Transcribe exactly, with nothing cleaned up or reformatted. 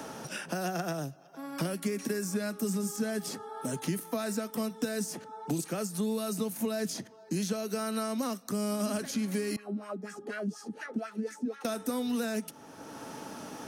Ranquei trezentos no set, na que faz acontece. Busca as duas no flat e joga na macan. Ativei uma despede pra ver se eu cato um moleque.